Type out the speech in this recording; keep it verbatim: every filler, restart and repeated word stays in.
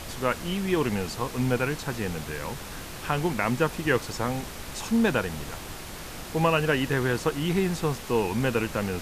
수가 이 위에 오르면서 은메달을 차지했는데요. 한국 남자 피겨 역사상 첫 메달입니다. 뿐만 아니라 이 대회에서 이혜인 선수도 은메달을 따면서